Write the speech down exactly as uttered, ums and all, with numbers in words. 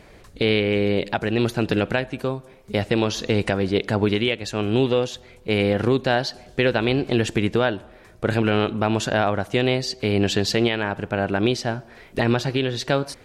Eh, aprendemos tanto en lo práctico, eh, hacemos eh, cabullería, que son nudos, eh, rutas, pero también en lo espiritual. Por ejemplo, vamos a oraciones, eh, nos enseñan a preparar la misa. Además, aquí en los Scouts